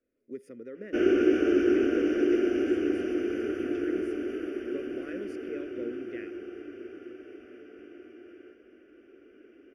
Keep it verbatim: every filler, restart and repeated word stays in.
with some of their men. But Miles Kale going down.